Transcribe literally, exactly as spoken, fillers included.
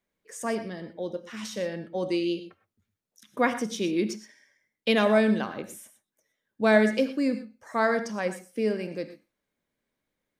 excitement or the passion or the gratitude in our own lives. Whereas if we prioritize feeling good